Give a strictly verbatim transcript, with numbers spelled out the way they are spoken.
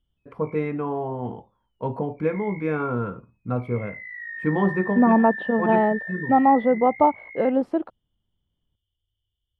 Protéines en, en complément ou bien naturel? Tu manges des Non, compléments ou des naturel. compléments? Non, non, je bois pas. Euh, le seul